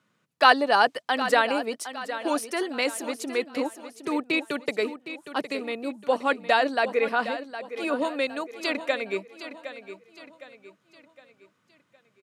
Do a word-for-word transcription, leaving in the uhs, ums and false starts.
ਕੱਲ੍ਹ ਰਾਤ ਅਣਜਾਣੇ ਵਿੱਚ ਹੋਸਟਲ ਮੈਸ ਵਿੱਚ ਮੈਂਥੋਂ ਟੂਟੀ ਟੁੱਟ ਗਈ ਅਤੇ ਮੈਨੂੰ ਬਹੁਤ ਡਰ ਲੱਗ ਰਿਹਾ ਹੈ ਕੀ ਉਹ ਮੈਨੂੰ ਝਿੜਕਣਗੇ।